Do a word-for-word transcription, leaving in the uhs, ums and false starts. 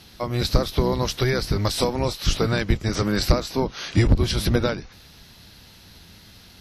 Ministarstvo je ono što jeste, masovnost, što je najbitnije za ministarstvo i u budućnosti medalje.